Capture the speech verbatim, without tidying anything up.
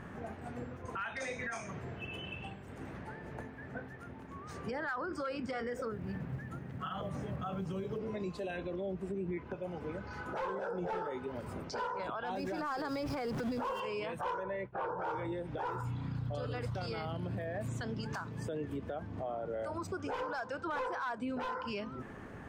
आगे लेके जाऊंगा यार। राहुल जोई जेलस होगी। हाँ उसको अब जोई को भी मैं नीचे लाया करूँगा, उनको भी हीट खत्म हो गई है तो नीचे रहेगी हमारे साथ। ठीक है। और अभी फिलहाल हमें हेल्प भी मिल रही है। मैंने एक मिल गई है गाइस, जो लड़की है नाम है संगीता। संगीता। और तुम उसको दिख बुलाते हो, तुम्हारे से आधी उम्र की है।